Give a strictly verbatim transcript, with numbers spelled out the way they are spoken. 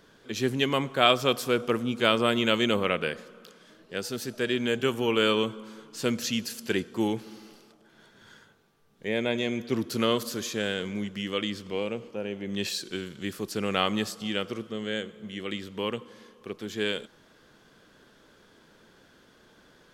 že v něm mám kázat své první kázání na Vinohradech. Já jsem si tedy nedovolil sem přijít v triku. Je na něm Trutnov, což je můj bývalý sbor, tady vyměš, vyfoceno náměstí na Trutnově, bývalý sbor, protože